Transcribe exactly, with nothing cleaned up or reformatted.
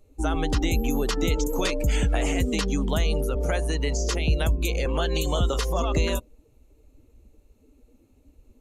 I'ma dig you a ditch quick. Ahead of you lames, a president's chain. I'm getting money, motherfucker.